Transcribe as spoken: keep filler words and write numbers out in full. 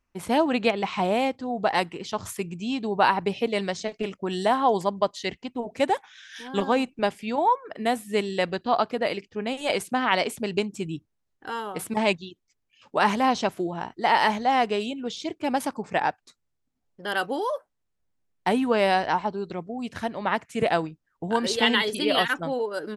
نساه ورجع لحياته وبقى ج- شخص جديد وبقى بيحل المشاكل كلها وظبط شركته وكده. اه. لغاية ما في يوم نزل بطاقة كده إلكترونية اسمها على اسم البنت دي، اه. اسمها جيت. وأهلها شافوها، لقى أهلها جايين له الشركة، مسكوا في رقبته. ضربوه؟ أيوة، قعدوا يضربوه ويتخانقوا معاه كتير قوي، وهو مش يعني فاهم في عايزين إيه أصلا. يعرفوا